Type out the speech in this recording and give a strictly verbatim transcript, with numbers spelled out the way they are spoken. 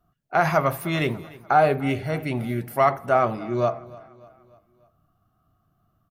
I have a feeling I'll be helping you track down your